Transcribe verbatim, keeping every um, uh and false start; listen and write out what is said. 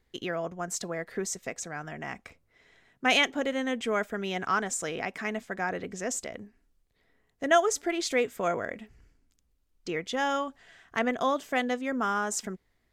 eight-year-old wants to wear a crucifix around their neck. My aunt put it in a drawer for me, and honestly, I kind of forgot it existed. The note was pretty straightforward. Dear Joe, I'm an old friend of your ma's from